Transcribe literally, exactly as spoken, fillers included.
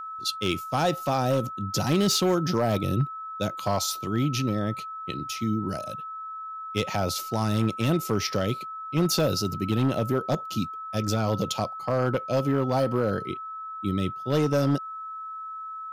a five five dinosaur dragon that costs three generic and two red. It has flying and first strike, and says at the beginning of your upkeep, exile the top card of your library. You may play them